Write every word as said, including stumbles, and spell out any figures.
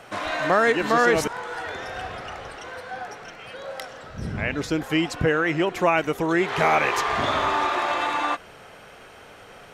Murray, Murray. Anderson feeds Perry. He'll try the three. Got it.